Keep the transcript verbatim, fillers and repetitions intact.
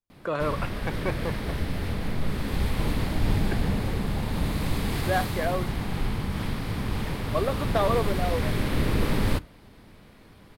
القاهرة. ضحك أوي والله، كنت هقوله من الأول.